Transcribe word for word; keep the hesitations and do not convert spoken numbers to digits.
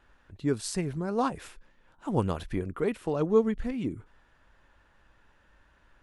You have saved my life. I will not be ungrateful. I will repay you."